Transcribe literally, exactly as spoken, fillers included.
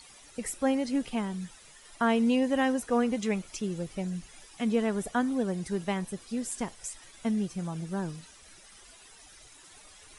Explain it who can. I knew that I was going to drink tea with him, and yet I was unwilling to advance a few steps and meet him on the road.